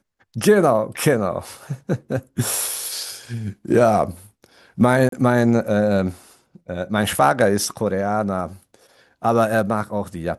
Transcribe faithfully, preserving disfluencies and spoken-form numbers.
Genau, genau. Ja, mein, mein, äh, äh, mein Schwager ist Koreaner, aber er mag auch die